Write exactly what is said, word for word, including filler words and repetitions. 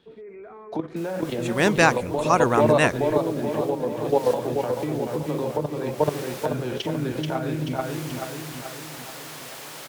She ran back and caught her around the neck.